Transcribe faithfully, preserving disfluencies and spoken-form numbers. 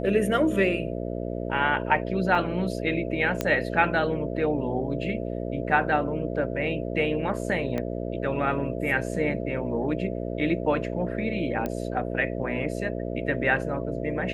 Eles não veem. A, aqui os alunos ele tem acesso. Cada aluno tem o load e cada aluno também tem uma senha. Então o aluno tem a senha, tem o load, ele pode conferir as, a frequência e também as notas bem mais